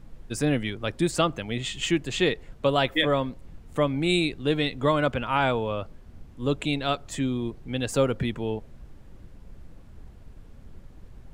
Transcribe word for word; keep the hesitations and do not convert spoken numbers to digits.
this interview. Like, do something. We should shoot the shit. But like yeah. from from me living, growing up in Iowa, looking up to Minnesota people,